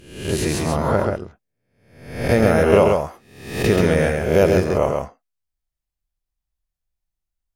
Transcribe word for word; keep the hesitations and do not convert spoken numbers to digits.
precis som han själv. Pengarna är bra, till och med väldigt bra.